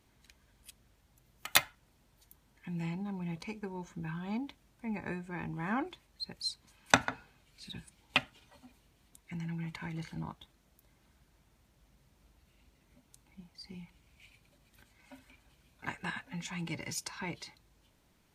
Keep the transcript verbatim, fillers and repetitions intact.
And then I'm going to take the wool from behind, bring it over and round, so it's sort of, and then I'm going to tie a little knot. Can you see? Like that, and try and get it as tight